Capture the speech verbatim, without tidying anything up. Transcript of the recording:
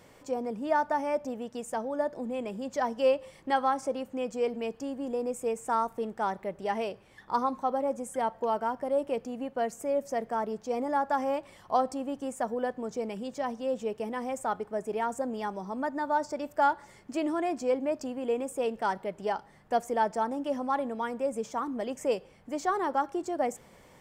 Channel ही आता है, TV की सहूलत उन्हें नहीं चाहिए। नवाज शरीफ ने जेल में टीवी लेने से साफ इनकार कर दिया है। अहम खबर है जिससे आपको आगाह करें कि टीवी पर सिर्फ सरकारी चैनल आता है और टीवी की सहूलत मुझे नहीं चाहिए, ये कहना है साबिक वज़ीर आज़म मियां मोहम्मद नवाज शरीफ का, जिन्होंने जेल में टीवी लेने से इनकार कर दिया। तफसीलात जानेंगे हमारे नुमाइंदे ज़िशान मलिक से। ज़िशान, आगाह कीजिएगा।